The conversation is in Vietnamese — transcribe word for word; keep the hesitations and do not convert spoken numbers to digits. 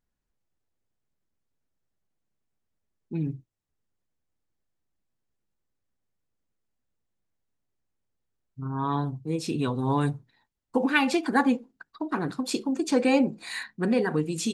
Ừ. À, thế chị hiểu rồi. Cũng hay chứ, thật ra thì không phải là không, chị không thích chơi game, vấn đề là bởi vì chị